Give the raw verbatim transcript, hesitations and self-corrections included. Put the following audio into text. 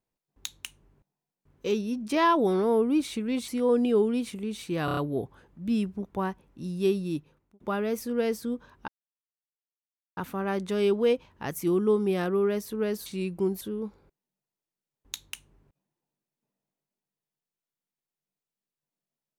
Èyí jẹ́ àwòrán oríṣiríṣi tí ó ní oríṣiríṣi àwọ̀ bíi pupa, ìyeyè, pupa rẹ́súrẹ́sú, àfarajọ ewé àti olómi aró rẹ́súrẹ́sú iguntu.